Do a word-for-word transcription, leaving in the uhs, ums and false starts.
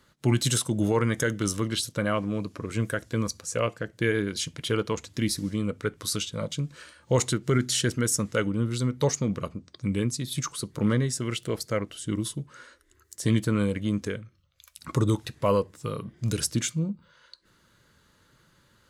политическо говорене как без въглищата няма да могат да продължим, как те нас спасяват, как те ще печелят още трийсет години напред по същия начин. Още първите шест месеца на тази година виждаме точно обратната тенденция. Всичко се променя и се връща в старото си русло. Цените на енергийните продукти падат а, драстично.